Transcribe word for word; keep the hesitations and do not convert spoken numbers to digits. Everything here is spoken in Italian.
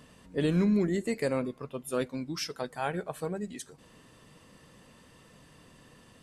e le nummuliti, che erano dei protozoi con guscio calcareo a forma di disco.